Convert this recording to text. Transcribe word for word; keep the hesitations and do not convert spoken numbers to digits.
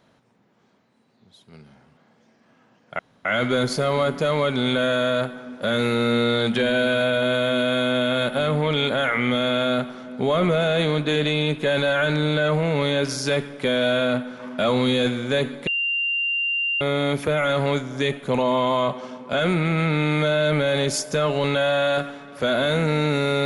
بسم الله. عبس وتولى أن جاءه الأعمى وما يدريك لعله يزكى أو يذكر فنفعه الذكرى أما من استغنى فأنت